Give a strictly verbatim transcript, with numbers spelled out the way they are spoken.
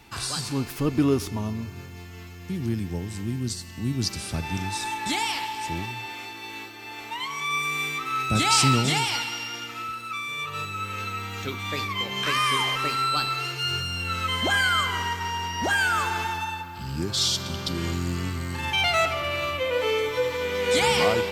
This is like fabulous, man. We really was. We was we was the fabulous. Yeah! Fool. But yeah, sinon... Yeah! Two, three, four, three, two, three, one. Wow! Wow! Yesterday... Yeah! I